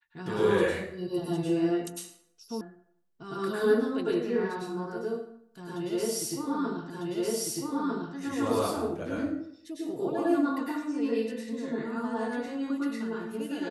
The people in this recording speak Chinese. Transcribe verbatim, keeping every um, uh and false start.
然后就对，是感觉呃，可能从北京人啊什么的都感觉习惯了，感觉习惯了。但是我像我们就国内那么干净的一个城市，然后来到这边灰尘满天飞的。